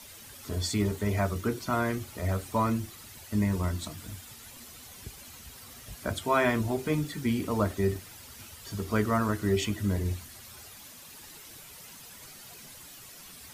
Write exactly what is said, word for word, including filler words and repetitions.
to see that they have a good time, they have fun, and they learn something. That's why I'm hoping to be elected to the Playground and Recreation Committee